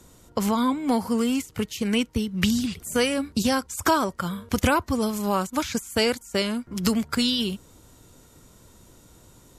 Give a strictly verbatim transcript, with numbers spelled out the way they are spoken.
вам могли спричинити біль. Це як скалка потрапила в вас, в ваше серце, в думки.